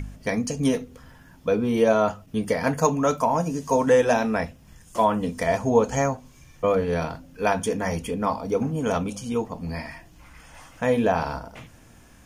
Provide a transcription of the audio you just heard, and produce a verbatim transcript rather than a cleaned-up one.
gánh trách nhiệm. Bởi vì uh, những kẻ ăn không nó có những cái cô đê la này, còn những kẻ hùa theo rồi uh, làm chuyện này chuyện nọ giống như là Michio Phạm Ngà hay là